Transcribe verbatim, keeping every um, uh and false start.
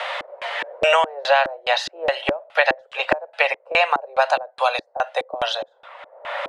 No és ara i ací el lloc per a explicar per què hem arribat a l'actual estat de coses.